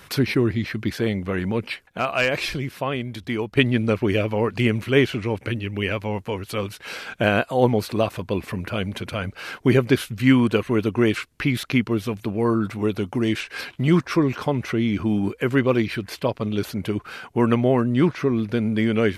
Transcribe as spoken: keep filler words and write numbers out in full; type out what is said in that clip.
so sure he should be saying very much. Uh, I actually find the opinion that we have, or the inflated opinion we have of ourselves, uh, almost laughable from time to time. We have this view that we're the great peacekeepers of the world, we're the great neutral country who everybody should stop and listen to. We're no more neutral than the United